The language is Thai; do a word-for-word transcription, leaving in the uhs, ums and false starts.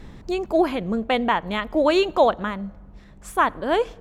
ยิ่งกูเห็นมึงเป็นแบบเนี้ยกูก็ยิ่งโกรธมันสัตว์เอ้ย